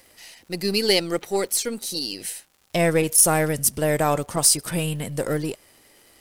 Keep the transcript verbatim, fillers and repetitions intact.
Megumi Lim reports from Kyiv. Air raid sirens blared out across Ukraine in the early